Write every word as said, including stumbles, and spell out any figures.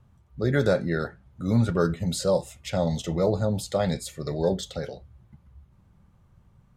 Later that year, Gunzburg himself challenged Wilhelm Steinitz for the world title.